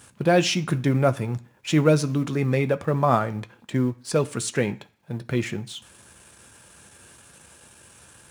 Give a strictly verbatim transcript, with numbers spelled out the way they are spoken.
But as she could do nothing, she resolutely made up her mind to self-restraint and patience.